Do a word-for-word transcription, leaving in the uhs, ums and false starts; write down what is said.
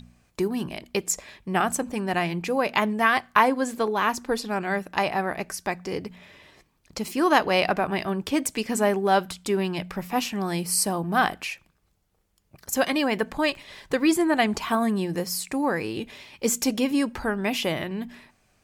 doing it. It's not something that I enjoy. And that I was the last person on earth I ever expected to feel that way about my own kids, because I loved doing it professionally so much. So anyway, the point, the reason that I'm telling you this story is to give you permission